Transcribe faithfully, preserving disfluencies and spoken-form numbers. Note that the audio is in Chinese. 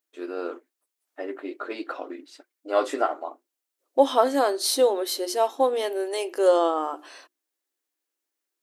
觉得还是可以可以考虑一下。你要去哪儿吗？我好想去我们学校后面的那个